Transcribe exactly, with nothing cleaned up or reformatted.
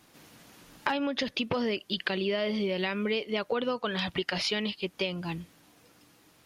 Hay muchos tipos de y calidades de alambre de acuerdo con las aplicaciones que tengan.